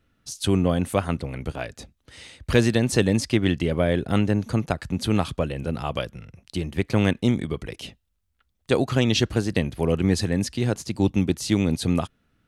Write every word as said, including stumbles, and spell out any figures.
zu neuen Verhandlungen bereit. Präsident Zelensky will derweil an den Kontakten zu Nachbarländern arbeiten. Die Entwicklungen im Überblick. Der ukrainische Präsident Volodymyr Zelensky hat die guten Beziehungen zum Nachbarn